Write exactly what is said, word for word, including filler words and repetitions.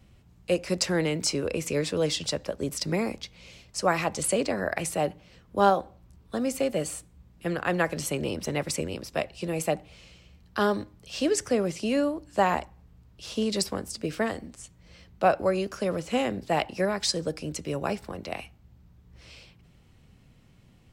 it could turn into a serious relationship that leads to marriage. So I had to say to her, I said, well, let me say this. I'm not, I'm not going to say names. I never say names. But, you know, I said, um, he was clear with you that he just wants to be friends. But were you clear with him that you're actually looking to be a wife one day?